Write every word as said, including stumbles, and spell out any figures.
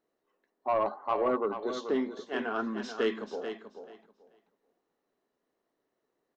are, however, distinct and unmistakable.